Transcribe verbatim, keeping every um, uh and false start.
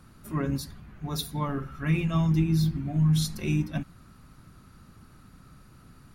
Preference was for Rinaldi's more staid and